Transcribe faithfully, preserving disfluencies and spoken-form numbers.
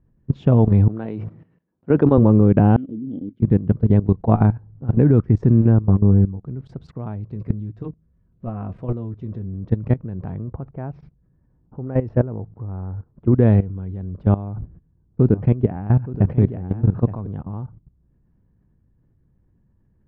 show ngày hôm nay. Rất cảm ơn mọi người đã ủng hộ chương trình trong thời gian vừa qua. À, nếu được thì xin uh, mọi người một cái nút subscribe trên kênh YouTube và follow chương trình trên các nền tảng podcast. Hôm nay sẽ là một uh, chủ đề mà dành cho đối tượng khán giả, đặc biệt là những người có con nhỏ.